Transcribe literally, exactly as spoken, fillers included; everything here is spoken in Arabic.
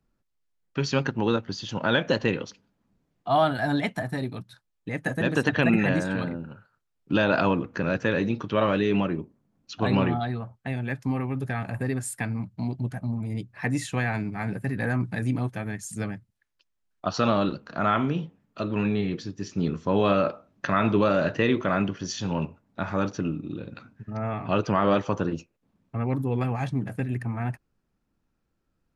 بيبسي مان كانت موجوده على بلاي ستيشن، انا لعبت اتاري اصلا. اه انا أنا لعبت اتاري برضه. لعبت اتاري لعبت بس اتاري اتاري كان حديث شويه. آه، لا لا، اقول لك كان اتاري القديم كنت بلعب عليه ماريو، سوبر ماريو. ايوه ايوه ايوه، لعبت مره برضه كان على اتاري، بس كان م... مت... يعني حديث شويه عن عن الاتاري القديم القديم قوي بتاع زمان. اصل انا اقول لك، انا عمي اكبر مني بست سنين، فهو كان عنده بقى اتاري وكان عنده بلاي ستيشن واحد. انا حضرت ال... اه حضرت معاه بقى الفتره دي. انا برضه والله وحشني الاتاري اللي كان معانا.